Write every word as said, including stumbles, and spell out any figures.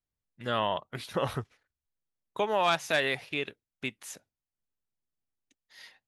No, no. ¿Cómo vas a elegir pizza?